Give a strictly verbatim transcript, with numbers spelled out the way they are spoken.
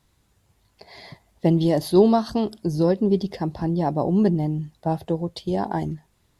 Wenn wir es so machen, sollten wir die Kampagne aber umbenennen, warf Dorothea ein.